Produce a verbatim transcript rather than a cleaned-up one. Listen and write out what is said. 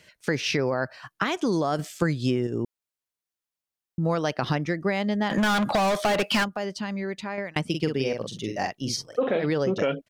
for sure. I'd love for you more like a hundred grand in that non-qualified account by the time you retire. And I think you'll be able to do that easily. Okay. I really okay. do.